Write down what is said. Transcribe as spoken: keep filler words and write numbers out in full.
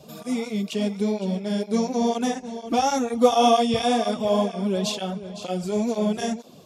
که دونه دونه برگای عمرشن خزونه